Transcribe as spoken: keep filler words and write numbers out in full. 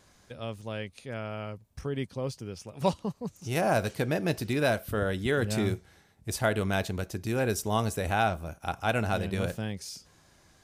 of like uh, pretty close to this level. Yeah, the commitment to do that for a year or yeah. two is hard to imagine, but to do it as long as they have, I, I don't know how yeah, they do no, it. Thanks.